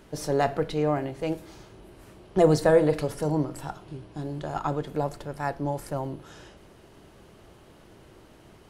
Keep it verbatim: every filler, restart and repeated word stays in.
a celebrity or anything. There was very little film of her, mm. and uh, I would have loved to have had more film